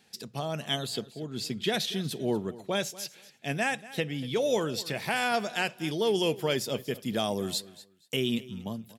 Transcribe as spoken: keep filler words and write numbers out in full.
upon our supporters' suggestions or requests, and that can be yours to have at the low, low price of fifty dollars a month.